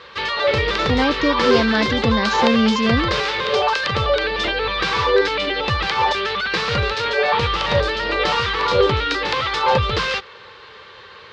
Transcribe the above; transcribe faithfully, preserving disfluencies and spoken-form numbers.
Can I take the M R T to National Museum?